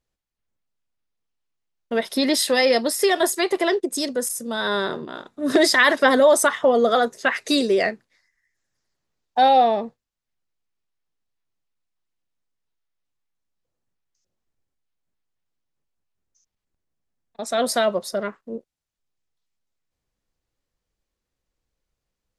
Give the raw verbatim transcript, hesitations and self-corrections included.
طب احكي لي شوية. بصي انا سمعت كلام كتير بس ما, ما مش عارفة هل هو صح ولا غلط، فاحكي لي يعني. اه. اسعاره صعبة بصراحة.